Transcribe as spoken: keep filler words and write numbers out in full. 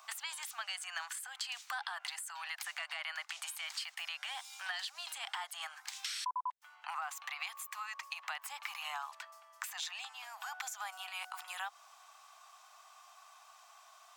связи с магазином в Сочи по адресу улица Гагарина, пятьдесят четыре Г нажмите один. Вас приветствует Ипотека Риэлт. К сожалению, вы позвонили в нераб...